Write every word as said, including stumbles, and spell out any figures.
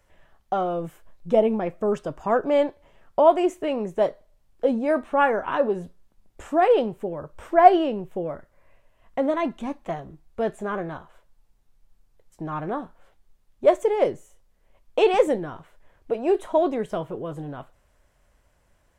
of getting my first apartment, all these things that a year prior I was praying for, praying for. And then I get them, but it's not enough. It's not enough. Yes, it is. It is enough, but you told yourself it wasn't enough.